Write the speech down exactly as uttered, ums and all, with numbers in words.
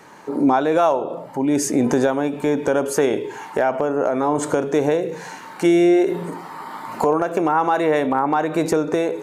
Malegaon police इंतजामिया के तरफ से यहाँ पर अनाउंस करते हैं कि कोरोना की महामारी है, महामारी के चलते